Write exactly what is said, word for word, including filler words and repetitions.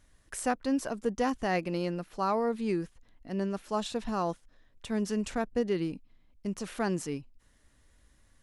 Acceptance of the death agony in the flower of youth and in the flush of health turns intrepidity into frenzy.